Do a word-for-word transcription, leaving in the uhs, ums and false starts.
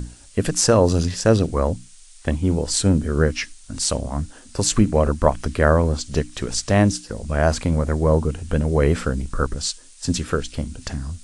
If it sells as he says it will, then he will soon be rich, and so on, till Sweetwater brought the garrulous Dick to a standstill by asking whether Wellgood had been away for any purpose since he first came to town.